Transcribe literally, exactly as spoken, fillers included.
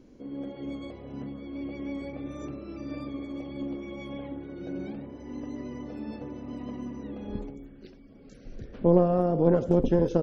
Hola, buenas noches a